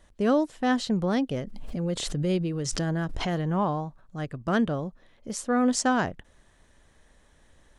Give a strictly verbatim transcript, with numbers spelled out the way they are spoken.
The old-fashioned blanket, in which the baby was done up head and all, like a bundle, is thrown aside.